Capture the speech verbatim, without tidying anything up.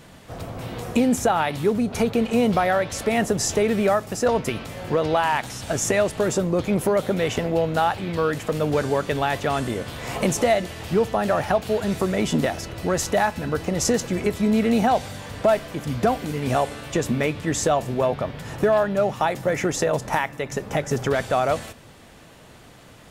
Inside, you'll be taken in by our expansive state-of-the-art facility. Relax. A salesperson looking for a commission will not emerge from the woodwork and latch onto you. Instead, you'll find our helpful information desk, where a staff member can assist you if you need any help. But if you don't need any help, just make yourself welcome. There are no high-pressure sales tactics at Texas Direct Auto.